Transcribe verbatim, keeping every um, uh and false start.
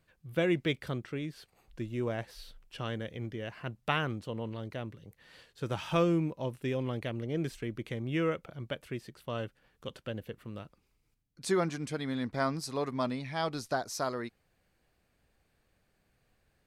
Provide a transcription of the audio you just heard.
very big countries, the U S, China, India, had bans on online gambling. So the home of the online gambling industry became Europe, and Bet three sixty-five got to benefit from that. two hundred twenty million pounds, a lot of money. How does that salary